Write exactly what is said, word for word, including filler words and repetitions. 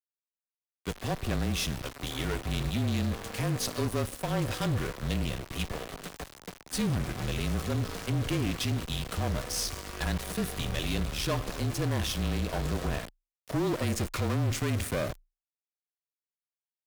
The population of the European Union counts over five hundred million people. two hundred million of them engage in e-commerce, and fifty million shop internationally on the web. Hall eight of Cologne Trade Fair.